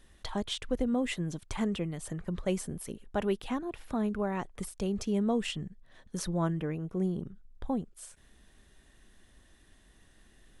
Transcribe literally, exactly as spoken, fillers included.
touched with emotions of tenderness and complacency, but we cannot find whereat this dainty emotion, this wandering gleam, points.